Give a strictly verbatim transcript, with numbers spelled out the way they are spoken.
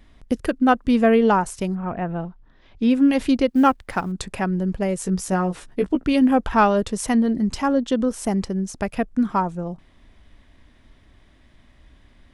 It could not be very lasting, however. Even if he did not come to Camden Place himself, it would be in her power to send an intelligible sentence by Captain Harville.